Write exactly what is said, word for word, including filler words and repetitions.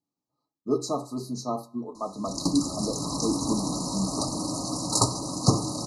Wirtschaftswissenschaften und Mathematik an der Uni.